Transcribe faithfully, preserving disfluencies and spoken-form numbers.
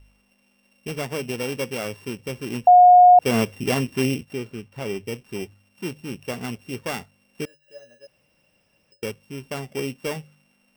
接下会别的一个表示，这是因的提案之一，就是它有一个主自治专案计划，就是在那个咨商会议中